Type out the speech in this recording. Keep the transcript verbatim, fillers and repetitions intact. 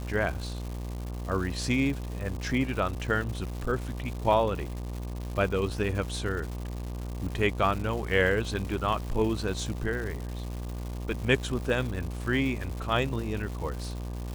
dress, are received and treated on terms of perfect equality by those they have served, who take on no airs and do not pose as superiors, but mix with them in free and kindly intercourse,